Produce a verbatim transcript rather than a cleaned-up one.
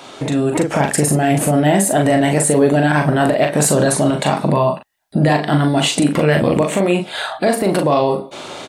do to practice mindfulness. And then, like I said, we're going to have another episode that's going to talk about that on a much deeper level. But for me, let's think about